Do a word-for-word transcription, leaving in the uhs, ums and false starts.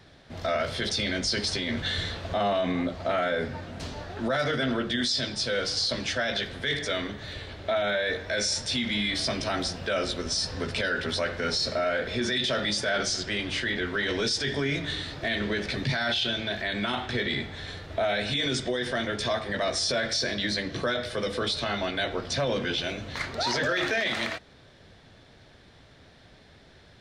uh, fifteen and sixteen. Um, uh, rather than reduce him to some tragic victim, uh, as T V sometimes does with, with characters like this, uh, his H I V status is being treated realistically and with compassion and not pity. Uh, he and his boyfriend are talking about sex and using PrEP for the first time on network television, which is a great thing.